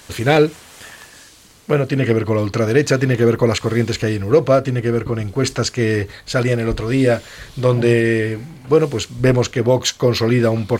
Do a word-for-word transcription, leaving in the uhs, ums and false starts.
Al final, bueno, tiene que ver con la ultraderecha, tiene que ver con las corrientes que hay en Europa, tiene que ver con encuestas que salían el otro día, donde, bueno, pues vemos que Vox consolida un porcentaje